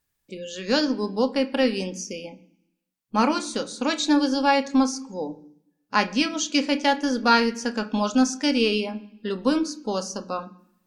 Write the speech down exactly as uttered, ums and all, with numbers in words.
живет в глубокой провинции. Марусю срочно вызывают в Москву, а девушки хотят избавиться как можно скорее, любым способом.